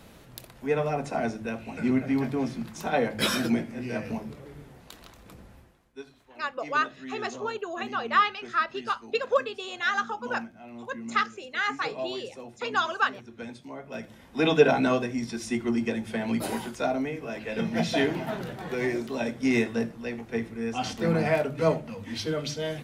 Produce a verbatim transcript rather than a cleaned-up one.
We had a lot of tires at that point. He was, he was doing some tire movement at that point. งานบอกว่าให้มาช่วยดูให้หน่อยได้ไหมคะพี่ก็พี่ก็พูดดีๆนะแล้วเขาก็แบบเขาก็ชักสีหน้าใส่พี่ใช่น้องหรือเปล่าเนี่ย Like little did I know that he's just secretly getting family portraits out of me like at every shoot. So he was like, yeah, let label pay for this. I still didn't have a belt though. You see what I'm saying?